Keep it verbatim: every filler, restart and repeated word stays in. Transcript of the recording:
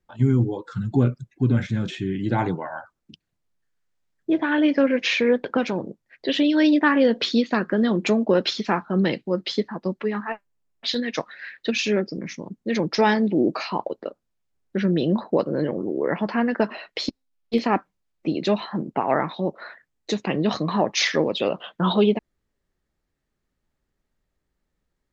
啊，因为我可能过过段时间要去意大利玩儿。意大利就是吃各种，就是因为意大利的披萨跟那种中国的披萨和美国的披萨都不一样，它是那种就是怎么说那种专炉烤的，就是明火的那种炉，然后它那个披披萨底就很薄，然后就反正就很好吃，我觉得。然后意大